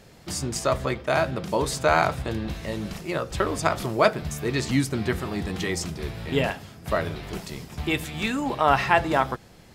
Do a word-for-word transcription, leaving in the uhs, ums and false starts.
and stuff like that, and the bow staff, and and you know, turtles have some weapons. They just use them differently than Jason did in yeah. Friday the thirteenth. If you uh, had the opportunity